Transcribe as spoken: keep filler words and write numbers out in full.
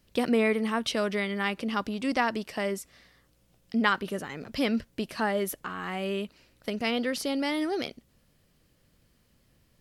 get married and have children, and I can help you do that because, not because I'm a pimp, because I think I understand men and women.